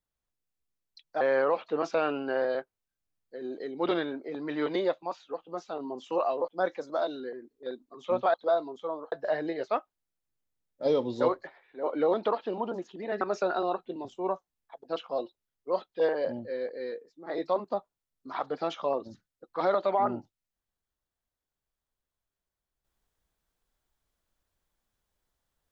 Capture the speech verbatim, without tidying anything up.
آه، رحت مثلا آه، ال- المدن الم- المليونيه في مصر، رحت مثلا المنصوره، او رحت مركز بقى ال- المنصوره، طلعت بقى المنصوره نروح اهليه صح؟ ايوه لو بالظبط. لو لو انت رحت المدن الكبيره دي، مثلا انا رحت المنصوره ما حبيتهاش خالص. رحت آه، مم. آه، آه، اسمها ايه، طنطا، ما حبيتهاش خالص. مم. القاهره طبعا. مم.